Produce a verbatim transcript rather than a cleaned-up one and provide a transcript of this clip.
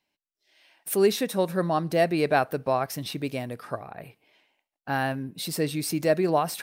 Felicia told her mom, Debbie, about the box, and she began to cry. Um, she says, you see, Debbie lost